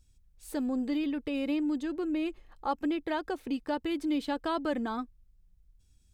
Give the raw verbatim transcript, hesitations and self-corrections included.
समुंदरी लुटेरें मूजब में अपने ट्रक अफ्रीका भेजने शा घाबरना आं।